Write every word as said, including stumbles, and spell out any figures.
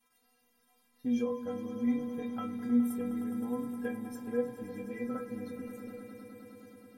Si gioca annualmente al Christian Miramontes Tennis Club di Ginevra in Svizzera.